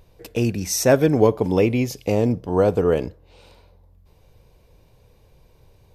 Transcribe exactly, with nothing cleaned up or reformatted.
eighty-seven. Welcome, ladies and brethren.